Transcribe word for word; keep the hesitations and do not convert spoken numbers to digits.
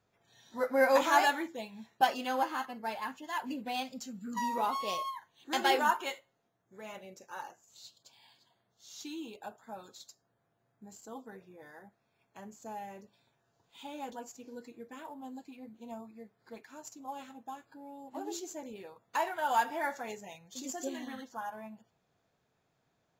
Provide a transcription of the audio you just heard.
We're, we're over I have it, everything. But you know what happened right after that? We ran into Ruby Rocket. Ruby and by Rocket ran into us. She did. She approached Miss Silver here and said, hey, I'd like to take a look at your Batwoman. Look at your, you know, your great costume. Oh, I have a Batgirl. What did she say to you? I don't know. I'm paraphrasing. She said something really flattering.